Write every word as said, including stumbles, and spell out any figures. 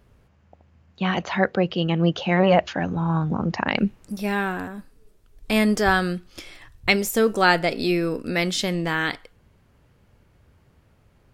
yeah, it's heartbreaking, and we carry it for a long, long time. Yeah. And um, I'm so glad that you mentioned that